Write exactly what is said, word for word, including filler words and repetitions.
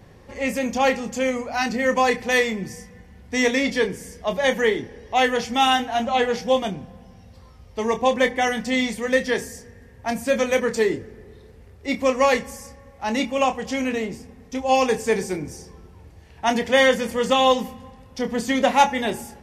is entitled to and hereby claims the allegiance of every Irish man and Irish woman. The Republic guarantees religious and civil liberty, equal rights and equal opportunities to all its citizens, and declares its resolve to pursue the happiness